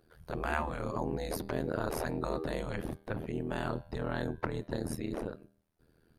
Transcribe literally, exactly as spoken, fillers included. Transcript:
The male will only spend a single day with the female during breeding season.